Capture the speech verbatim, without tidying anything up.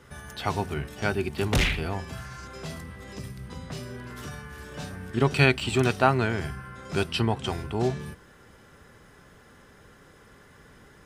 작업을 해야 되기 때문인데요. 이렇게 기존의 땅을 몇 주먹 정도